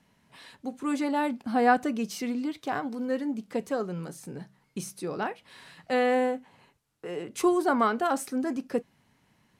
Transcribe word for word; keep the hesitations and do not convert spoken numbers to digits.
Bu projeler hayata geçirilirken bunların dikkate alınmasını istiyorlar. Ee, e, çoğu zaman da aslında dikkat